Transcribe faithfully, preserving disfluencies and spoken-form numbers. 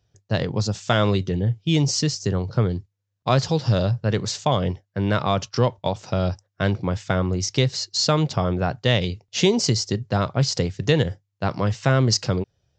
that it was a family dinner, he insisted on coming. I told her that it was fine and that I'd drop off her and my family's gifts sometime that day. She insisted that I stay for dinner, that my family's coming.